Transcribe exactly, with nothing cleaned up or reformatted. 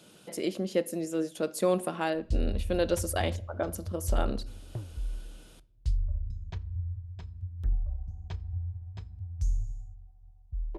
Hätte ich mich jetzt in dieser Situation verhalten? Ich finde, das ist eigentlich immer ganz interessant.